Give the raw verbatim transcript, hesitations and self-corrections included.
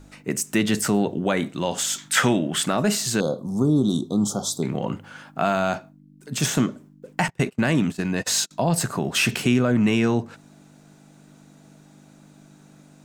It's digital weight loss tools. Now, this is a really interesting one. Uh, just some epic names in this article. Shaquille O'Neal,